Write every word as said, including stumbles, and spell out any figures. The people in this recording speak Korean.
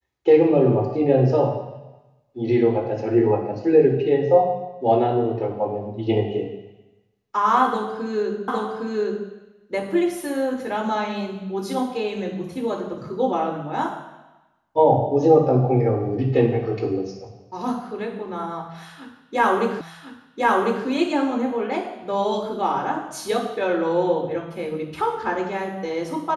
깨금말로 막 뛰면서 이리로 갔다 저리로 갔다 술래를 피해서 원안으로 돌아오면 이기는 게임. 아, 너 그, 너 그 넷플릭스 드라마인 오징어 게임의 모티브가 됐던 그거 말하는 거야? 어, 오징어 땅콩이라고 우리 때는 그렇게 불렀어. 아, 그랬구나. 야, 우리 그, 야, 우리 그 얘기 한번 해볼래? 너 그거 알아? 지역별로 이렇게 우리 편 가르기 할 때 손바닥